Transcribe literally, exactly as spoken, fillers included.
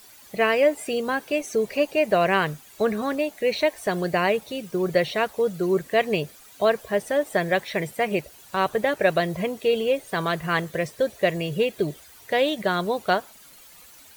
रायलसीमा के सूखे के दौरान, उन्होंने कृषक समुदाय की दुर्दशा को दूर करने और फसल संरक्षण सहित आपदा प्रबंधन के लिए समाधान प्रस्तुत करने हेतु कई गाँवों का